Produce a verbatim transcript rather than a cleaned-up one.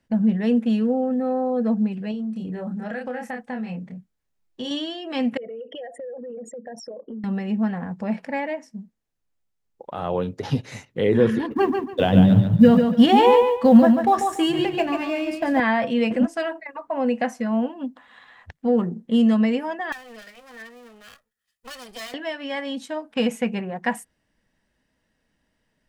dos mil veintiuno, dos mil veintidós, no recuerdo exactamente. Y me enteré que hace dos días se casó y no me dijo nada. ¿Puedes creer eso? Ah, bueno, eso sí, extraño. Yo, ¿qué? ¿Cómo es posible que no me haya dicho nada? Y ve que nosotros tenemos comunicación full. Y no me dijo nada, y no le dijo nada a mi mamá. Bueno, ya él me había dicho que se quería casar.